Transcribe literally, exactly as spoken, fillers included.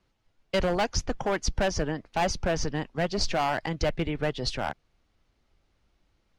It elects the Court's President, Vice President, Registrar and Deputy Registrar.